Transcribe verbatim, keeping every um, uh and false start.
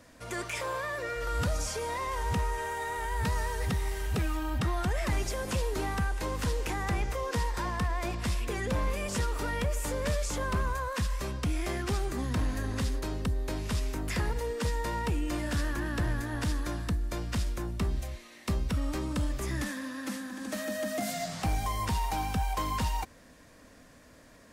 都看不见。如果海角天涯不分开，不的爱，眼泪将会厮守。别忘了他们的爱呀，不的。